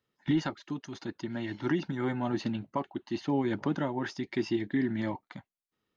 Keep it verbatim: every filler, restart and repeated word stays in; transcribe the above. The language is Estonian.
Lisaks tutvustati meie turismivõimalusi ning pakuti sooje põdravorstikesi ja külmi jooke.